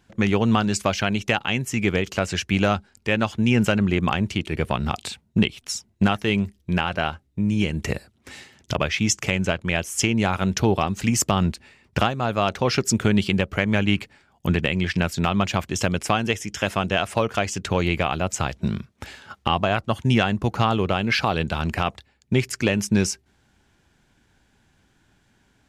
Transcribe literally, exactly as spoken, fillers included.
Millionenmann ist wahrscheinlich der einzige Weltklasse-Spieler, der noch nie in seinem Leben einen Titel gewonnen hat. Nichts. Nothing, nada, niente. Dabei schießt Kane seit mehr als zehn Jahren Tore am Fließband. Dreimal war er Torschützenkönig in der Premier League und in der englischen Nationalmannschaft ist er mit zweiundsechzig Treffern der erfolgreichste Torjäger aller Zeiten. Aber er hat noch nie einen Pokal oder eine Schale in der Hand gehabt. Nichts Glänzendes.